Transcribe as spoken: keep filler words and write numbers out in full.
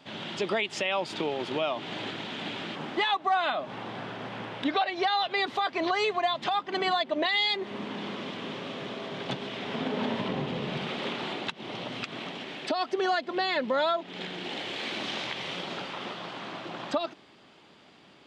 It's a great sales tool as well. Yo, bro! You gonna yell at me and fucking leave without talking to me like a man? Talk to me like a man, bro. Talk.